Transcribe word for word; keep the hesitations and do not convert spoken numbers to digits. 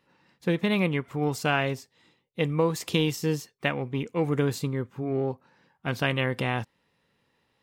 So depending on your pool size, in most cases, that will be overdosing your pool on cyanuric acid.